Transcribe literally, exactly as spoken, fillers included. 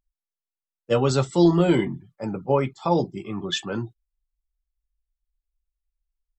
There was a full moon, and the boy told the Englishman.